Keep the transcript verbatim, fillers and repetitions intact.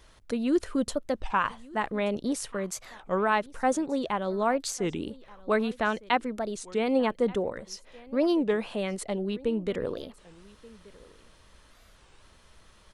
The youth who took the path that ran eastwards arrived presently at a large city, where he found everybody standing at the doors, wringing their hands and weeping bitterly.